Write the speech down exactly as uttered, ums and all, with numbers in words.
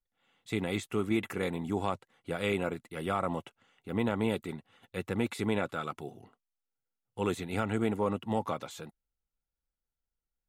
Siinä istui Widgrenin Juhat ja Einarit ja Jarmot, ja minä mietin, että miksi minä täällä puhun. Olisin ihan hyvin voinut mokata sen.